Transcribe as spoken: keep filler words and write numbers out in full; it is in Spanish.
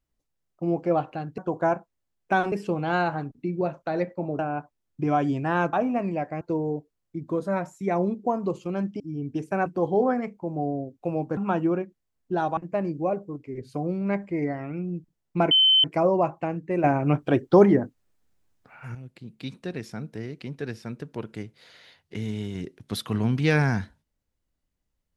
como que bastante tocar tan sonadas antiguas, tales como la de vallenato, bailan y la canto y cosas así, aun cuando son antiguas y empiezan a tanto jóvenes como, como personas mayores, la cantan igual, porque son unas que han marcado bastante la, nuestra historia. Ah, qué, qué interesante, ¿eh? Qué interesante porque, eh, pues Colombia